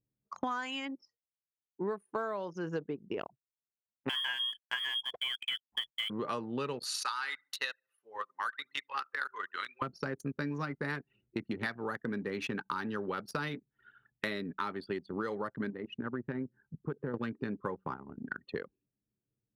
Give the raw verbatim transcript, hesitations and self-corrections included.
client referrals is a big deal. A little side tip for the marketing people out there who are doing websites and things like that. If you have a recommendation on your website, and obviously it's a real recommendation, everything, put their LinkedIn profile in there too.